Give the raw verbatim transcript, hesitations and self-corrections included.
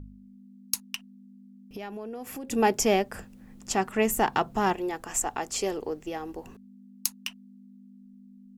Yamo nofut matek chakre sa apar nyaka sa achiel odhiambo.